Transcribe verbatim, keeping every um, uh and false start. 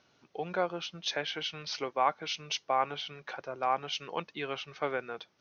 ungarischen, tschechischen, slowakischen, spanischen, katalanischen und irischen verwendet.